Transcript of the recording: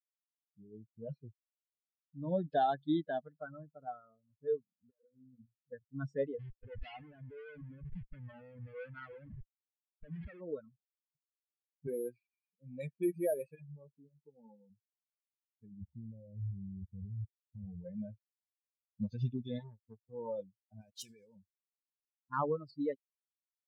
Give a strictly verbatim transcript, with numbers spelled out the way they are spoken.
Sí, ¿qué haces? No, estaba aquí, estaba preparándome para, no sé, ver, un- ver una serie, pero estaba mirando el Netflix y no, no veo nada bueno. ¿Has visto algo bueno? Pues en Netflix y a veces no siguen como películas y series como buenas. No sé si tú tienes acceso al- a H B O. Ah, bueno, sí,